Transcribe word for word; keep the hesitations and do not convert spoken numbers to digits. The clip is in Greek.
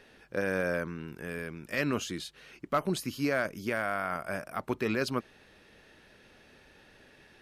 ε, ε, ένωσης, υπάρχουν στοιχεία για ε, αποτελέσματα